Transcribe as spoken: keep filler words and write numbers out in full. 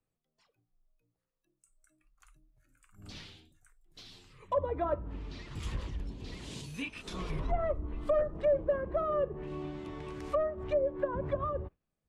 Oh my god! Victory! Yes! First game back on! First game back on!